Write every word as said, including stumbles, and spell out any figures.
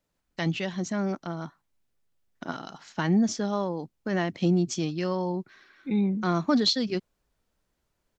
感觉好像呃呃烦的时候会来陪你解忧，嗯。啊、或者是有